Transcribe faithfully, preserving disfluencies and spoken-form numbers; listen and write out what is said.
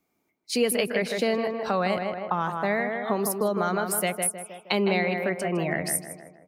She is a Christian poet, author, homeschool mom of six, and married for ten years.